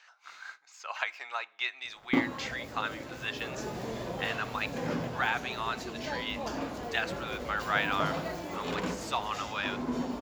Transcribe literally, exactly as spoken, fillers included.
so I can like get in these weird tree climbing positions, and I'm like grabbing onto the tree desperately with my right arm. I'm like sawing away with